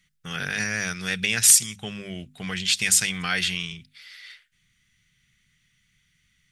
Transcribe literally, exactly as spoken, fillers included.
Não é, não é bem assim como, como a gente tem essa imagem.